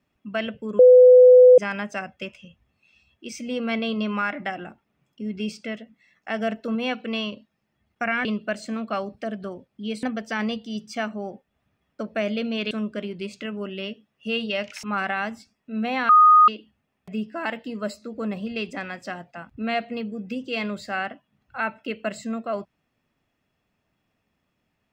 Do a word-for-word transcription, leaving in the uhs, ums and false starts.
बलपूर्वक जाना चाहते थे, इसलिए मैंने इन्हें मार डाला। युधिष्ठिर, अगर तुम्हें अपने प्राण इन प्रश्नों का उत्तर दो, ये बचाने की इच्छा हो तो पहले मेरे। सुनकर युधिष्ठिर बोले, हे यक्ष महाराज, मैं आपके अधिकार की वस्तु को नहीं ले जाना चाहता। मैं अपनी बुद्धि के अनुसार आपके प्रश्नों का